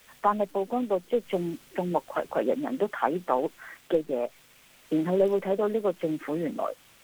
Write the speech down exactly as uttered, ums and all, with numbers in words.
但係曝光到即係眾眾目睽睽，人人都睇到嘅嘢，然後你會睇到呢個政府原來